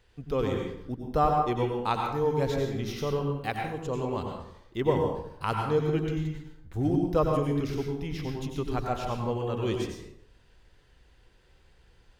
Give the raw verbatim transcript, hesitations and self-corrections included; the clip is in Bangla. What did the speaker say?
অভ্যন্তরে উত্তাপ এবং আগ্নেয় গ্যাসের নিঃসরণ এখনো চলমান এবং আগ্নেয়গিরিটির ভূ-উত্তাপজনিত শক্তি সঞ্চিত থাকার সম্ভাবনা রয়েছে।